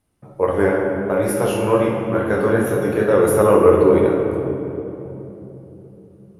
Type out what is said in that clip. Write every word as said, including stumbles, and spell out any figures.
Ordea, aniztasun hori merkatuaren zatiketa bezala ulertu ohi da.